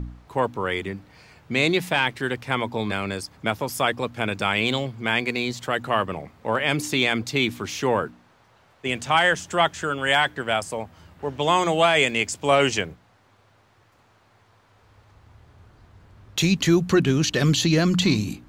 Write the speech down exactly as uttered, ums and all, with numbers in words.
Incorporated manufactured a chemical known as methylcyclopentadienyl manganese tricarbonyl, or M C M T for short. The entire structure and reactor vessel were blown away in the explosion. T two produced M C M T,